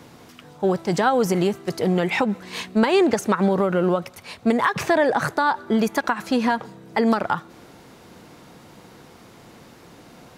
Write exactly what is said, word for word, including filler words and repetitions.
هو التجاوز اللي يثبت أنه الحب ما ينقص مع مرور الوقت. من أكثر الأخطاء اللي تقع فيها المرأة